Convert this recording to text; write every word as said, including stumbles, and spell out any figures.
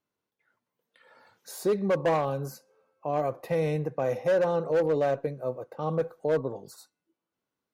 Sigma bonds are obtained by head-on overlapping of atomic orbitals.